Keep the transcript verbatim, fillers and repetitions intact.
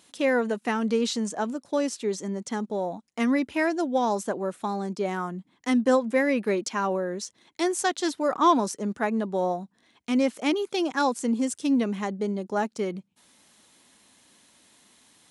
care of the foundations of the cloisters in the temple, and repaired the walls that were fallen down, and built very great towers, and such as were almost impregnable. And if anything else in his kingdom had been neglected,